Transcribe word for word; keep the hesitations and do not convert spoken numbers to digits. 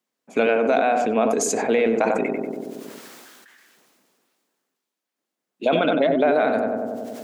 في الغردقة، في المناطق الساحلية اللي تحت دي. يا عم أنا فاهم، لا لا أنا